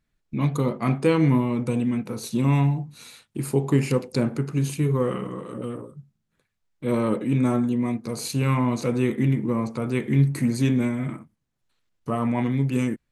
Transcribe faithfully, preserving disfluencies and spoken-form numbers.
Donc, euh, en termes euh, d'alimentation, il faut que j'opte un peu plus sur euh, euh, euh, une alimentation, c'est-à-dire une, euh, c'est-à-dire une cuisine euh, par moi-même ou bien